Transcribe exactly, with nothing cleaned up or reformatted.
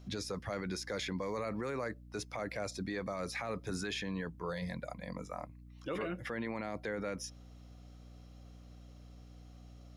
just a private discussion. But what I'd really like this podcast to be about is how to position your brand on Amazon. Okay. For, for anyone out there that's